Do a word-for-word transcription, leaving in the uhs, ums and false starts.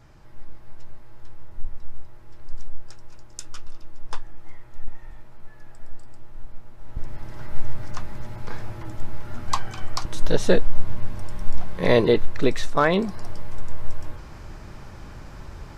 Let's test it, and it clicks fine.